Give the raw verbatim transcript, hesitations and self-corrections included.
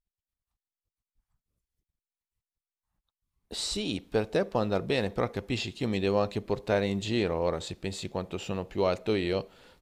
Sì, per te può andare bene, però capisci che io mi devo anche portare in giro. Ora, se pensi quanto sono più alto io,